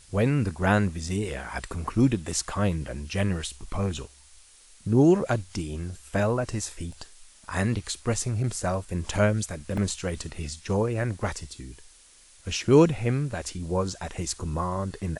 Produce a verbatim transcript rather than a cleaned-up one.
When the Grand Vizier had concluded this kind and generous proposal, Nur ad-Din fell at his feet, and expressing himself in terms that demonstrated his joy and gratitude, assured him that he was at his command in